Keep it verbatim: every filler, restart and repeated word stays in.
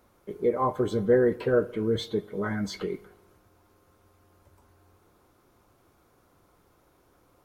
It offers a very characteristic landscape.